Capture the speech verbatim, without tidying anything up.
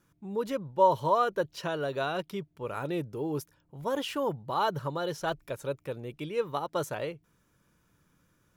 मुझे बहुत अच्छा लगा कि पुराने दोस्त वर्षों बाद हमारे साथ कसरत करने के लिए वापस आए।